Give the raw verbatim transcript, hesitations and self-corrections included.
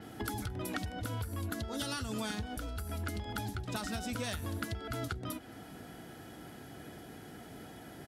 Onya la no nwe. Tasna sike.